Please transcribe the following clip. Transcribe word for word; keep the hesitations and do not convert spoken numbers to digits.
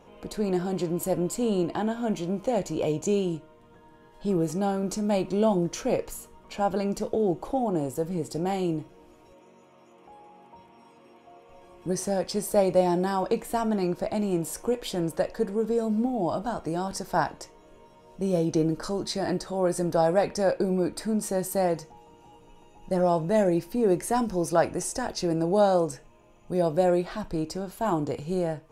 between one hundred seventeen and one hundred thirty A D. He was known to make long trips, travelling to all corners of his domain. Researchers say they are now examining for any inscriptions that could reveal more about the artifact. The Aydin Culture and Tourism Director Umut Tuncer said, "There are very few examples like this statue in the world. We are very happy to have found it here."